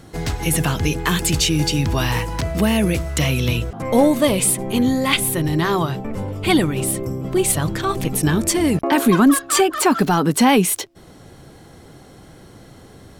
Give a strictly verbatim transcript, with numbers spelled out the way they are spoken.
is about the attitude you wear. Wear it daily. All this in less than an hour. Hillary's. We sell carpets now too. Everyone's TikTok about the taste.